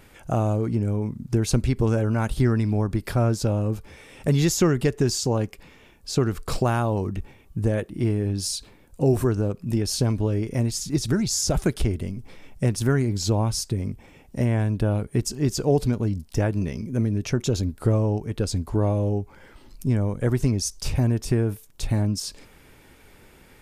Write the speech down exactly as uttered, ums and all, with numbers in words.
Uh, you know, there's some people that are not here anymore because of, and you just sort of get this like sort of cloud that is over the, the assembly, and it's it's very suffocating, and it's very exhausting, and uh, it's it's ultimately deadening. I mean, the church doesn't go, it doesn't grow, you know, everything is tentative, tense.